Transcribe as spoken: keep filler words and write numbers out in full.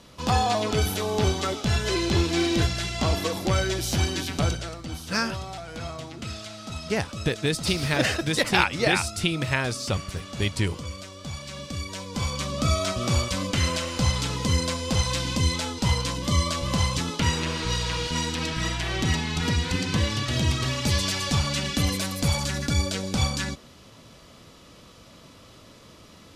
Yeah. Th- this team has this yeah, team yeah. this team has something. They do.